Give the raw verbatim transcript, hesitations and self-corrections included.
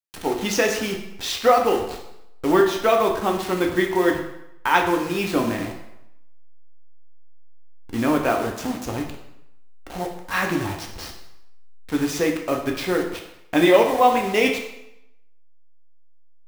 He says he struggled. The word struggle comes from the Greek word agonizomai. You know what that word sounds like? Paul agonizes for the sake of the church. And the overwhelming nature